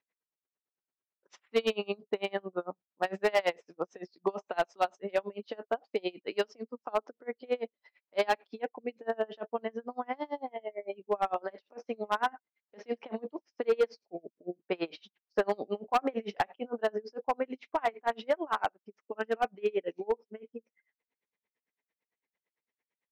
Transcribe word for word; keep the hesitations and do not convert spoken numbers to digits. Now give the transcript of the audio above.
Sim, entendo. Mas é, se você gostasse lá, você realmente ia estar feita. E eu sinto falta porque é, aqui a comida japonesa não é igual, né? Tipo assim, lá eu sinto que é muito fresco o peixe. Tipo, você não, não come ele. Aqui no Brasil você come ele, tipo, ah, ele tá gelado, que ficou na geladeira, gosto meio que.